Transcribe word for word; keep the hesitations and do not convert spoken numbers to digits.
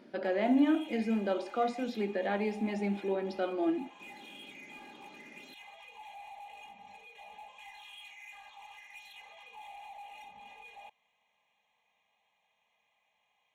L'Acadèmia és un dels cossos literaris més influents del món.